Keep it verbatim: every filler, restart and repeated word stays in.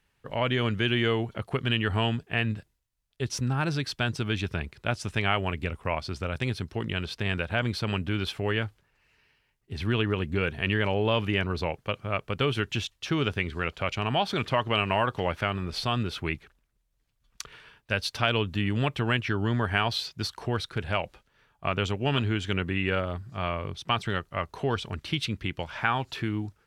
audio and video equipment in your home, and it's not as expensive as you think. That's the thing I want to get across, is that I think it's important you understand that having someone do this for you is really, really good, and you're going to love the end result. But uh, but those are just two of the things we're going to touch on. I'm also going to talk about an article I found in The Sun this week that's titled, "Do You Want to Rent Your Room or House? This Course Could Help." Uh, there's a woman who's going to be uh, uh, sponsoring a, a course on teaching people how to